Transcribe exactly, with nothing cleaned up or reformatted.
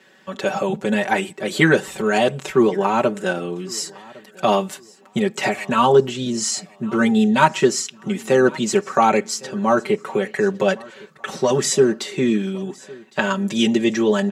to hope. And I, I, I hear a thread through a lot of those of, you know, technologies bringing not just new therapies or products to market quicker, but closer to um, the individual end